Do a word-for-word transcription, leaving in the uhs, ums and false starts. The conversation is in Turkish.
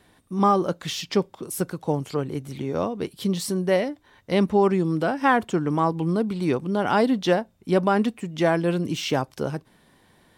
mal akışı çok sıkı kontrol ediliyor ve ikincisinde Emporium'da her türlü mal bulunabiliyor. Bunlar ayrıca yabancı tüccarların iş yaptığı.